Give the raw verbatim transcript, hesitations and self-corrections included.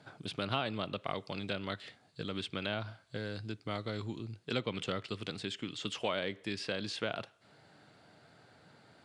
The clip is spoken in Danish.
hvis man har indvandrerbaggrund i Danmark, eller hvis man er øh, lidt mørkere i huden, eller går med tørklæde for den sags skyld, så tror jeg ikke, det er særlig svært